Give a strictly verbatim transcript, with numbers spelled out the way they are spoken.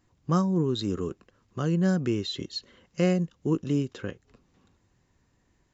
Mount Rosie Road Marina Bay Suites and Woodleigh Track